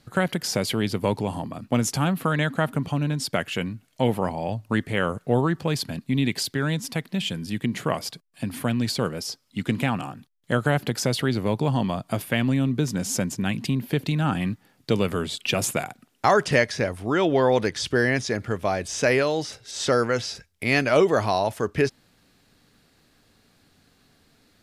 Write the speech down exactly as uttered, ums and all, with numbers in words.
Aircraft Accessories of Oklahoma. When it's time for an aircraft component inspection, overhaul, repair, or replacement, you need experienced technicians you can trust and friendly service you can count on. Aircraft Accessories of Oklahoma, a family-owned business since nineteen fifty-nine, delivers just that. Our techs have real-world experience and provide sales, service, and overhaul for piston